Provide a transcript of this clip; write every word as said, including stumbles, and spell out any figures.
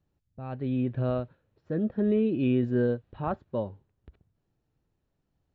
But it certainly is possible.